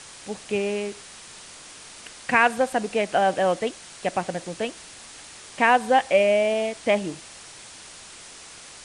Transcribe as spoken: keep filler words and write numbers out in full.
Porque casa, sabe o que ela, ela tem? Que apartamento não tem? Casa é térreo.